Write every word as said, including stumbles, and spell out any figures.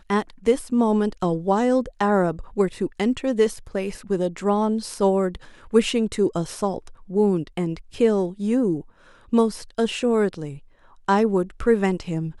at this moment a wild Arab were to enter this place with a drawn sword, wishing to assault, wound, and kill you, most assuredly I would prevent him.